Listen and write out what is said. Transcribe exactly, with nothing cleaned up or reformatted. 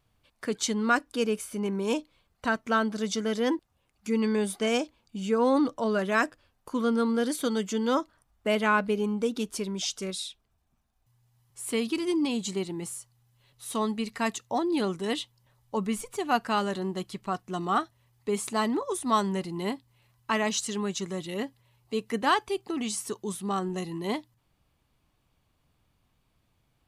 Kaçınmak gereksinimi, tatlandırıcıların günümüzde yoğun olarak kullanımları sonucunu beraberinde getirmiştir. Sevgili dinleyicilerimiz, son birkaç on yıldır obezite vakalarındaki patlama, beslenme uzmanlarını, araştırmacıları ve gıda teknolojisi uzmanlarını